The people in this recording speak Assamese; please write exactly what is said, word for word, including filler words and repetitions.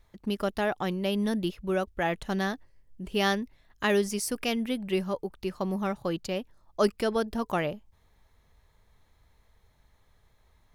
আধ্যাত্মিকতাৰ অন্যান্য দিশবোৰক প্ৰাৰ্থনা, ধ্যান আৰু যীচুকেন্দ্ৰিক দৃঢ় উক্তিসমূহৰ সৈতে ঐক্যবদ্ধ কৰে।